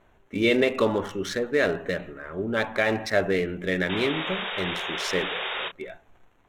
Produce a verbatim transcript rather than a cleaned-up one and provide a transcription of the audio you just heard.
Tiene como su sede alterna una cancha de entrenamiento en su sede oficial.